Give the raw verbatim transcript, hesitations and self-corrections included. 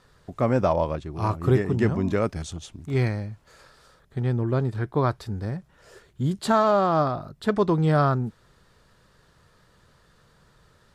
국감에 나와가지고 아, 이게, 이게 문제가 됐었습니다. 예, 굉장히 논란이 될 것 같은데 이 차 체포동의안